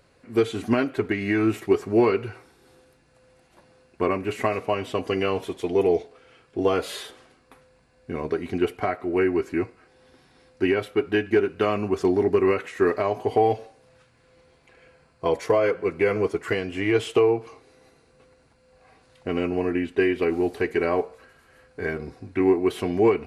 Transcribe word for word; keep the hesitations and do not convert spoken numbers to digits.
This is meant to be used with wood, but I'm just trying to find something else that's a little less, you know, that you can just pack away with you. The Esbit did get it done with a little bit of extra alcohol. I'll try it again with a Trangia stove, and then one of these days I will take it out and do it with some wood.